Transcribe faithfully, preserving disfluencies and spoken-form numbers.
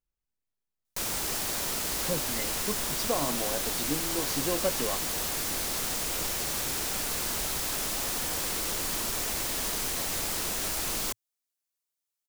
そうですね。一番はもうやっぱ自分の市場価値を上げる。